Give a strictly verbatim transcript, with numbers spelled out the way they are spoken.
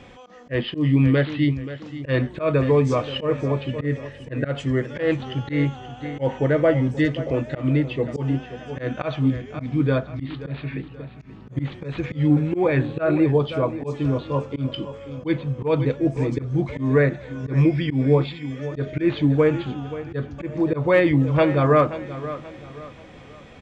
and show you mercy and tell the Lord you are sorry for what you did and that you repent today of whatever you did to contaminate your body. And as we, we do that, be specific. Be specific. You know exactly what you have gotten yourself into, which brought the opening, the book you read, the movie you watched, the place you went to, the people, the where you hang around.